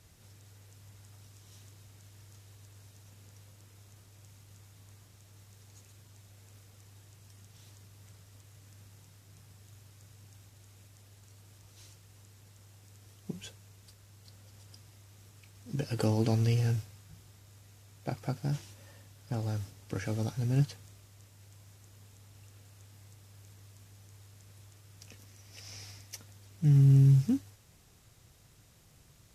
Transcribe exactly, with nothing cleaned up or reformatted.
Oops. A bit of gold on the um, backpack there. I'll um, brush over that in a minute. Mm-hmm.